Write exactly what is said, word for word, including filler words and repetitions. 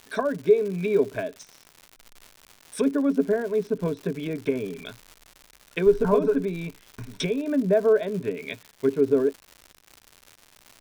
Card game Neopets. Flicker was apparently supposed to be a game. It was supposed it? to be Game Never Ending, which was a...